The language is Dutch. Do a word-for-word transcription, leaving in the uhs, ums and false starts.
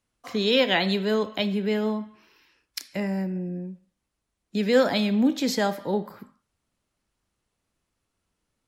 creëren. En je wil, en je wil, um, je wil en je moet jezelf ook